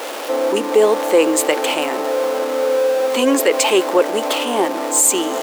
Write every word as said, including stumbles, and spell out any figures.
We build things that can. Things that take what we can see